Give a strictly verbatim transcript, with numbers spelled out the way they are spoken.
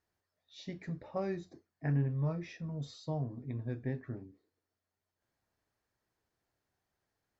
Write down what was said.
She composed an emotional song in her bedroom.